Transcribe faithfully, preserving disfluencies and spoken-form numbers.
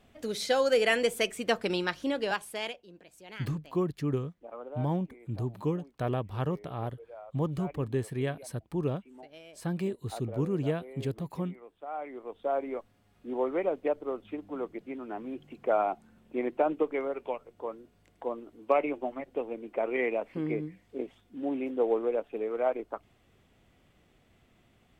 Tu show de grandes éxitos que me imagino que va a ser impresionante. Dhupgarh चूड़ा mount Dhupgarh ताला भारत और मध्य प्रदेश रिया सतपुरा संगे उसूल बुरु रिया जतो खन Rosario, Rosario y volver al Teatro del Círculo que tiene una mística, tiene tanto que ver con con con varios momentos de mi carrera, así mm. que es muy lindo volver a celebrar estas